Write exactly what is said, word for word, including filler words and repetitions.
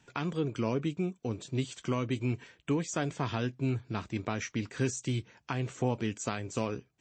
anderen Gläubigen und Nichtgläubigen durch sein Verhalten nach dem Beispiel Christi ein Vorbild sein soll.